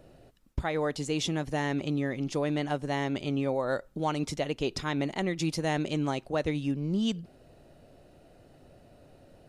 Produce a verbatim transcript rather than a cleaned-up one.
prioritization of them, in your enjoyment of them, in your wanting to dedicate time and energy to them, in like whether you need